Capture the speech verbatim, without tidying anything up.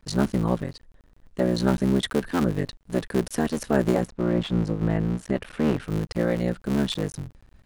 is nothing of it. There is nothing which could come of it that could satisfy the aspirations of men set free from the tyranny of commercialism.